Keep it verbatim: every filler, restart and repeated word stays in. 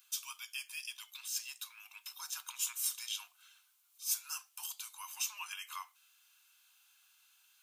se doit d'aider et de conseiller tout le monde. Donc pourquoi dire qu'on s'en fout des gens? C'est n'importe quoi. Franchement, elle est grave.